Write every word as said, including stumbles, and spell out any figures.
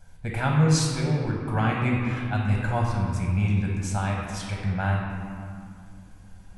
The cameras still were grinding, and they caught him as he kneeled at the side of the stricken man.